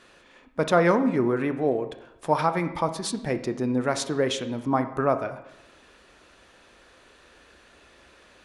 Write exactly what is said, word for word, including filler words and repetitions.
But I owe you a reward for having participated in the restoration of my brother.